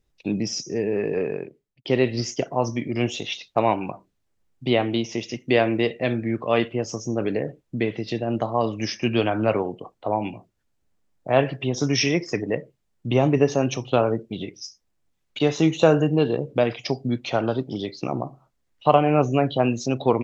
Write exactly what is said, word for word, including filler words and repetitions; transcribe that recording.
Şimdi biz e, bir kere riski az bir ürün seçtik, tamam mı? B N B'yi seçtik. B N B en büyük ay piyasasında bile B T C'den daha az düştüğü dönemler oldu. Tamam mı? Eğer ki piyasa düşecekse bile B N B'de sen çok zarar etmeyeceksin. Piyasa yükseldiğinde de belki çok büyük karlar etmeyeceksin ama paran en azından kendisini koruma